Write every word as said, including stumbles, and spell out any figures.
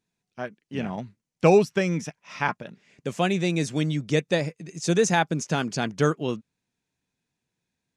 I, you yeah. know, those things happen. The funny thing is when you get the, so this happens time to time. Dirt will